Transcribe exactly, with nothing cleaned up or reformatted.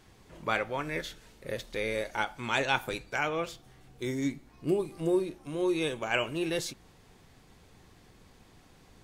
barbones, este, mal afeitados y muy, muy, muy varoniles.